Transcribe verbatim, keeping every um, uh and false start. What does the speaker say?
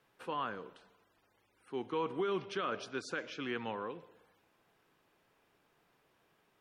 filed. For God will judge the sexually immoral,